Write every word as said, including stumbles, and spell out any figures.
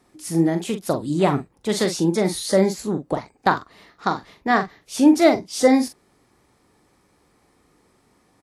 只能去走一样，就是行政申诉管道。好，那行政申